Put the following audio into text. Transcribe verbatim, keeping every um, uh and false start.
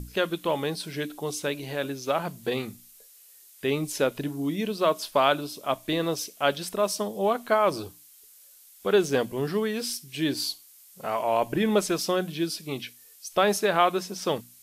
que habitualmente o sujeito consegue realizar bem. Tende-se a atribuir os atos falhos apenas à distração ou acaso. Por exemplo, um juiz diz, ao abrir uma sessão, ele diz o seguinte: está encerrada a sessão.